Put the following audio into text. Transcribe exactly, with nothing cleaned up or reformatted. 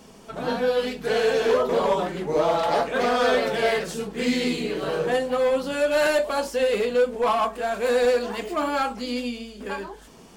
Elle n'oserait passer le bois car elle n'est point hardie.